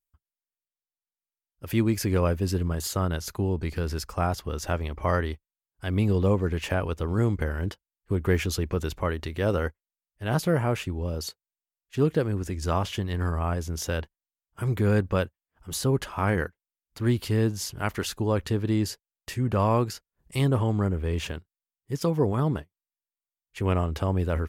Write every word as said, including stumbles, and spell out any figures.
A few weeks ago, I visited my son at school because his class was having a party. I mingled over to chat with the room parent, who had graciously put this party together, and asked her how she was. She looked at me with exhaustion in her eyes and said, "I'm good, but I'm so tired. Three kids, after-school activities, two dogs, and a home renovation. It's overwhelming." She went on to tell me that her